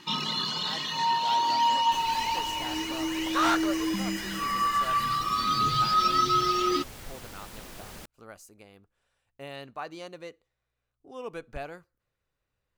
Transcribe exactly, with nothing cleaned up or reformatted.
For the rest of the game. And by the end of it, a little bit better.